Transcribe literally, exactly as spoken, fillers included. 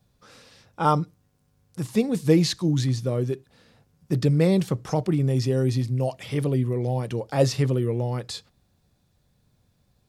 Um, the thing with these schools is, though, that the demand for property in these areas is not heavily reliant or as heavily reliant